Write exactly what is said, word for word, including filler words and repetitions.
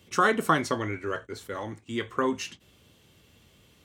tried to find someone to direct this film. He approached